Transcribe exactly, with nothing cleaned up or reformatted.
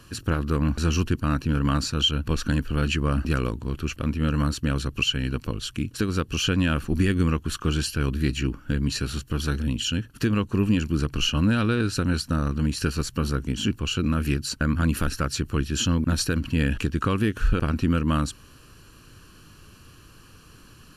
Jest prawdą zarzuty pana Timmermansa, że Polska nie prowadziła dialogu. Otóż pan Timmermans miał zaproszenie do Polski. Z tego zaproszenia w ubiegłym roku skorzystał, odwiedził Ministerstwo Spraw Zagranicznych. W tym roku również był zaproszony, ale zamiast na, do Ministerstwa Spraw Zagranicznych poszedł na wiec, manifestację polityczną. Następnie kiedykolwiek pan Timmermans